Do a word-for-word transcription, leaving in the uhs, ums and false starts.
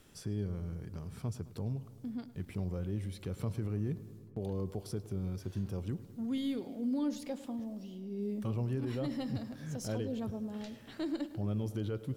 c'est euh, eh ben, fin septembre, mm-hmm. et puis on va aller jusqu'à fin février pour, pour cette, cette interview. Oui, au moins jusqu'à fin janvier. Fin janvier déjà. Ça sera Allez. déjà pas mal. On annonce déjà tout,